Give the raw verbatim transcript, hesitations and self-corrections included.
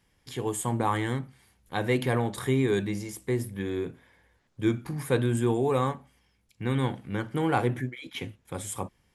qui ressemble à rien, avec à l'entrée euh, des espèces de, de poufs à deux euros là. Non, non, maintenant la République, enfin ce sera